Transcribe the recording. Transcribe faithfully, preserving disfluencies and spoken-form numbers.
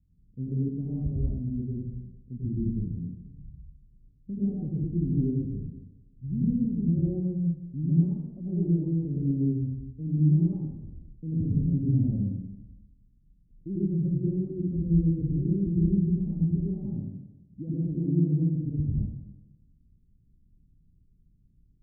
And the way God brought Jesus into the universe. Think about the history of worship. Jesus was born not of a royal family and not in a protected environment. It was a very precarious, a very dangerous time to be alive. You have to wonder what is the time.